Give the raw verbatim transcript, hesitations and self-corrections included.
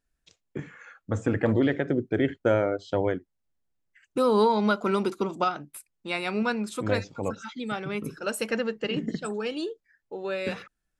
بس اللي كان بيقول لي كاتب التاريخ ده الشوالي. يوه، هما كلهم بيدخلوا في بعض. يعني عموما شكرا انك ماشي خلاص. بتصحح لي معلوماتي. خلاص، يا كاتب التاريخ شوالي، و